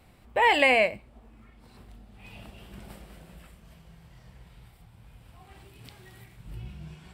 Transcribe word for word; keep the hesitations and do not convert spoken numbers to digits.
Pele!